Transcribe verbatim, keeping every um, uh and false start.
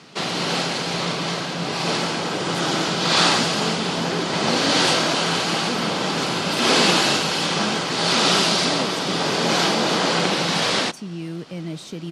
To you in a shitty